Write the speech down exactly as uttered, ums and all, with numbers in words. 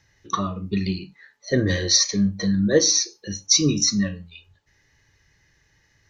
Yeqqar belli tamhest n tlemmast d tin yettnernin.